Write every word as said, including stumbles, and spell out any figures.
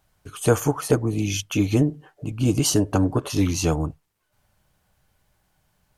Deg tafukt akked yijeǧǧigen deg yidis n temguḍt zegzawen.